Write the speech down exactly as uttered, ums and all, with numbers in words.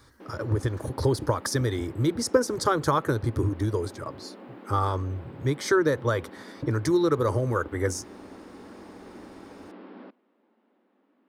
uh, within close proximity, maybe spend some time talking to the people who do those jobs. Um, make sure that, like, you know, do a little bit of homework, because